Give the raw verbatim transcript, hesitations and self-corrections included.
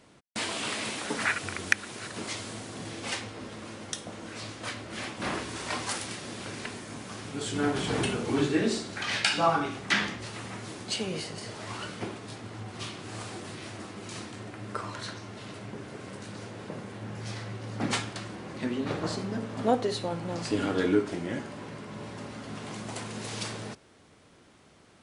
Who is this? Lonnie. Jesus. God. Have you never seen them? Not this one, no. See how they're looking, yeah?